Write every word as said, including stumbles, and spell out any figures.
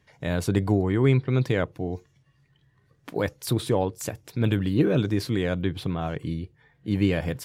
Eh, så det går ju att implementera på, på ett socialt sätt. Men du blir ju väldigt isolerad, du som är i, i V R-headset.